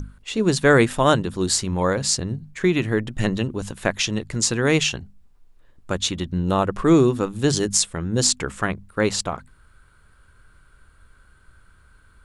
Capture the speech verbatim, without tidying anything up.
She was very fond of Lucy Morris and treated her dependent with affectionate consideration, but she did not approve of visits from Mister Frank Greystock.